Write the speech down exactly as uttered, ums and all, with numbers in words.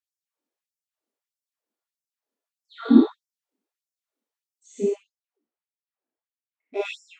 Sim. É.